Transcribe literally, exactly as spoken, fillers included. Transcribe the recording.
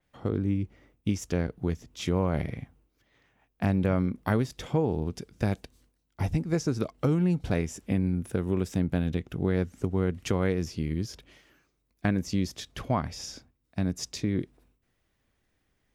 Holy Easter with joy. And um, I was told that I think this is the only place in the Rule of Saint Benedict where the word joy is used, and it's used twice, and it's to